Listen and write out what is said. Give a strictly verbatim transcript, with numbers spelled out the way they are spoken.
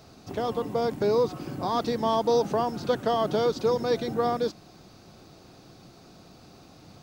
Keltenberg Bills, Artie Marble from Staccato, still making ground. Is